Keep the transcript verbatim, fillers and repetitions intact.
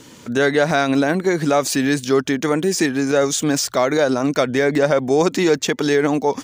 दिया गया है। इंग्लैंड के खिलाफ सीरीज़ जो टी ट्वेंटी सीरीज़ है उसमें स्क्वाड का ऐलान कर दिया गया है। बहुत ही अच्छे प्लेयरों को